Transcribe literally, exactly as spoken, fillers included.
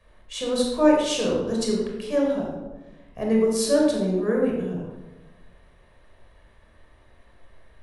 She was quite sure that it would kill her, and it would certainly ruin her.